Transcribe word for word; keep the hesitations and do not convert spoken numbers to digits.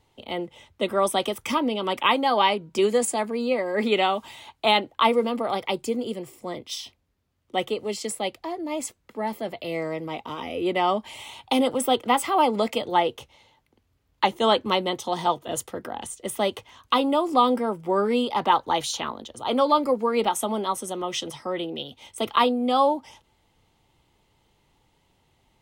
And the girl's like, it's coming. I'm like, I know, I do this every year, you know? And I remember, like, I didn't even flinch. Like, it was just like a nice breath of air in my eye, you know? And it was like, that's how I look at, like, I feel like my mental health has progressed. It's like, I no longer worry about life's challenges. I no longer worry about someone else's emotions hurting me. It's like, I know